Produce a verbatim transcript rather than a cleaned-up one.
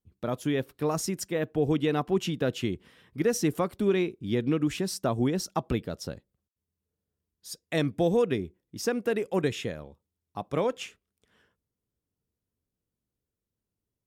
Pracuje v klasické pohodě na počítači, kde si faktury jednoduše stahuje z aplikace. Z M-pohody jsem tedy odešel. A proč?